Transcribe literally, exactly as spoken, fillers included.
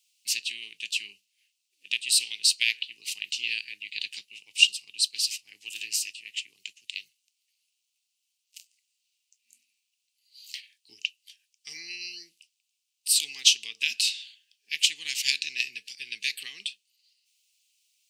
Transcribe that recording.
that you that you that you saw on the spec you will find here, and you get a couple of options how to specify what it is that you actually want to put in. Good. Um, so much about that. Actually, what I've had in the in the in the background